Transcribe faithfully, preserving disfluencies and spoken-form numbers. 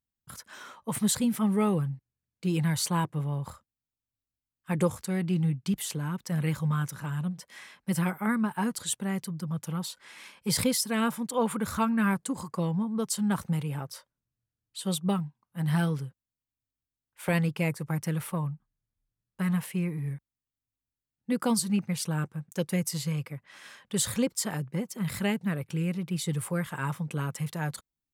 Of misschien van Rowan, die in haar slaap bewoog. Haar dochter, die nu diep slaapt en regelmatig ademt, met haar armen uitgespreid op de matras, is gisteravond over de gang naar haar toegekomen omdat ze nachtmerrie had. Ze was bang en huilde. Franny kijkt op haar telefoon. Bijna vier uur. Nu kan ze niet meer slapen, dat weet ze zeker. Dus glipt ze uit bed en grijpt naar de kleren die ze de vorige avond laat heeft uitgezocht.